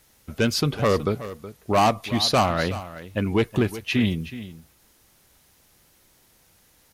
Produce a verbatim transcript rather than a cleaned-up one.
Vincent Herbert, Rob Fusari, and Wycliffe Jean.